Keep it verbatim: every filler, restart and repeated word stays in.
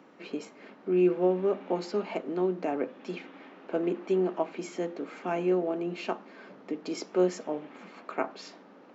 His revolver also had no directive permitting officers to fire warning shots to disperse of crowds.